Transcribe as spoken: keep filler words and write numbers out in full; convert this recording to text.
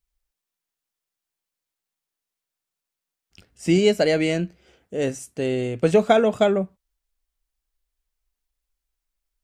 Sí, estaría bien. Este, pues yo jalo, jalo.